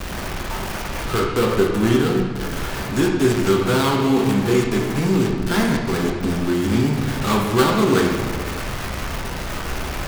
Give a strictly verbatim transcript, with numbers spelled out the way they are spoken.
Perceptive reader, this is the valuable and basic English translation reading of Revelation.